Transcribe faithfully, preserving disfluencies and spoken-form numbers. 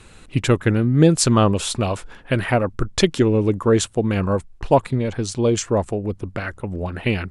He took an immense amount of snuff and had a particularly graceful manner of plucking at his lace ruffle with the back of one hand,